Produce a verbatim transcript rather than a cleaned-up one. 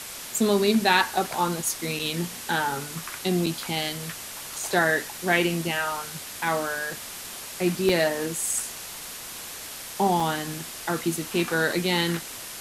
So we'll leave that up on the screen, um, and we can start writing down our ideas on our piece of paper. Again,